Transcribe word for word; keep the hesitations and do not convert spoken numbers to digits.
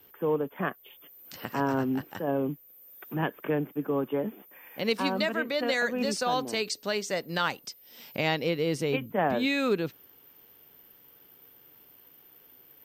all attached. Um, so that's going to be gorgeous. And if you've um, never been there, really this all there. takes place at night. And it is a it beautiful